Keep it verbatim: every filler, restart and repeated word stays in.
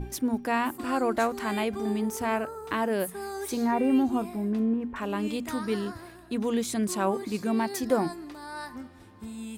स्मुकआ भारतआव थानाय बुमिनसार आरो सिङारि महर बुमिननि फालांगि थुबिल इभ'ल्यूशन्सआव बिगोमाथि दं।